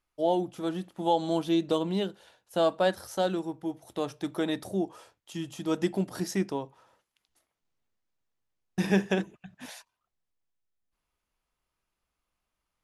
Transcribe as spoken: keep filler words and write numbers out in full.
endroit où tu vas juste pouvoir manger et dormir, ça va pas être ça le repos pour toi. Je te connais trop. Tu, tu dois décompresser, toi.